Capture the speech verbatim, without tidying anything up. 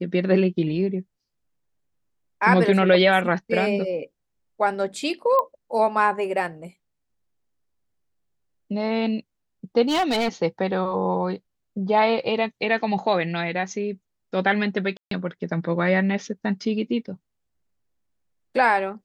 que pierde el equilibrio. Ah, Como que pero uno eso lo lo lleva arrastrando. pusiste cuando chico o más de grande. En- tenía meses, pero ya e- era, era como joven, no era así totalmente pequeño, porque tampoco hay arneses tan chiquititos. Claro.